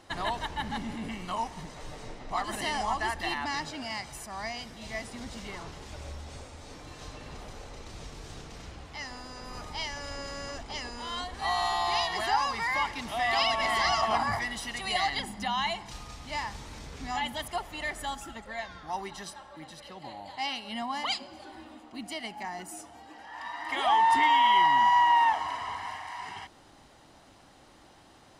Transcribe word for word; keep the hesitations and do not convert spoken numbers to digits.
Nope. Nope. I'll just, uh, I'll just keep mashing X, alright? You guys do what you do. Oh, oh, oh. Oh, game is well, over. we fucking failed game again. Is over. Couldn't finish it Should again. Should we all just die? Yeah. All... Guys, let's go feed ourselves to the Grim. Well, we just, we just killed them all. Hey, you know what? Wait. We did it, guys. Go team!